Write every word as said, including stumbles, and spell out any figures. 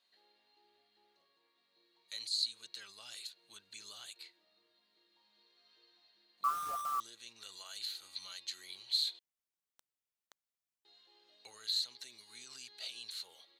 and see what their life would be like. Living the life of my dreams? Or is something really painful